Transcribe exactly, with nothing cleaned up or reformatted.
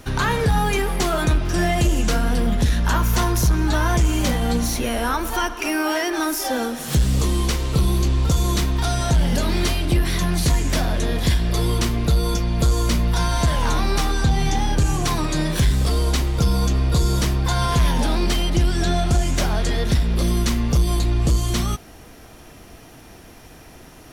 I know you wanna play, but I found somebody else. Yeah, I'm fucking with myself.